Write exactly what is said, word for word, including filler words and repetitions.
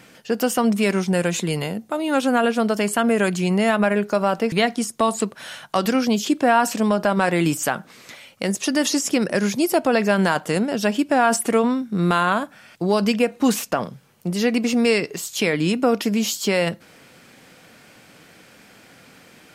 że to są dwie różne rośliny. Pomimo, że należą do tej samej rodziny amarylkowatych, w jaki sposób odróżnić Hippeastrum od amaryllica. Więc przede wszystkim różnica polega na tym, że Hippeastrum ma łodygę pustą. Jeżeli byśmy ścięli, bo oczywiście